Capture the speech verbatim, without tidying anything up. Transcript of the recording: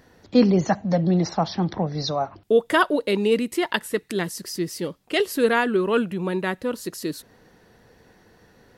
et les actes d'administration provisoire. Au cas où un héritier accepte la succession, quel sera le rôle du mandataire successeur?